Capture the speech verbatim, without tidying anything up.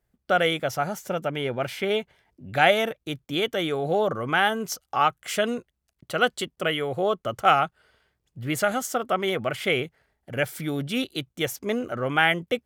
सप्तत्युत्तरैकसहस्रतमे वर्षे गैर् इत्येतयोः romance action चलच्चित्रयोः तथा द्विसहस्रतमे वर्षे रेफ्युजी इत्यस्मिन् रोम्याण्टिक्